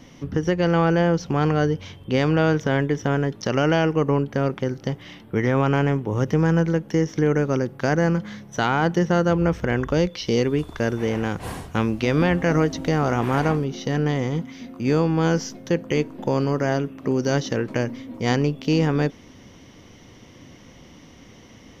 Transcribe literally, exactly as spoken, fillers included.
फिर से खेलने वाले हैं उस्मान गाजी। गेम लेवल सतहत्तर है। चलो लेवल को ढूंढते हैं और खेलते हैं। वीडियो बनाने में बहुत ही मेहनत लगती है, इसलिए वीडियो को लाइक कर देना, साथ ही साथ अपने फ्रेंड को एक शेयर भी कर देना। हम गेम में एंटर हो चुके हैं और हमारा मिशन है you must take Connor help to the shelter, यानी कि हमें